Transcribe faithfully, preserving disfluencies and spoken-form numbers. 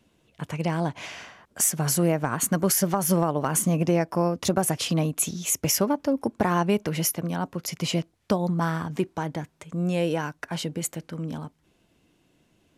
a tak dále. Svazuje vás nebo svazovalo vás někdy jako třeba začínající spisovatelku právě to, že jste měla pocit, že to má vypadat nějak a že byste to měla